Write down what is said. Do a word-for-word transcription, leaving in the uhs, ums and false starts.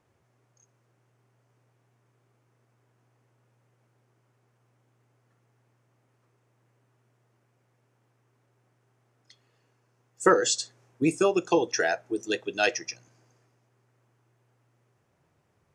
First, we fill the cold trap with liquid nitrogen.